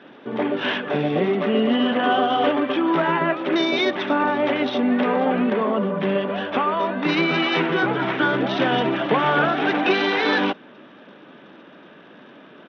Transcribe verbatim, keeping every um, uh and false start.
Baby, don't you ask me twice, you know I'm gonna bet I'll be till the sunshine once again.